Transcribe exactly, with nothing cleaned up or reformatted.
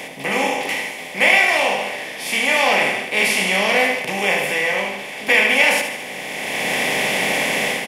blu, nero. Signori e signore, due a zero per mia